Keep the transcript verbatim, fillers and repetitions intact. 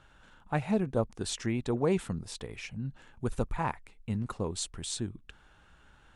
I headed up the street away from the station, with the pack in close pursuit.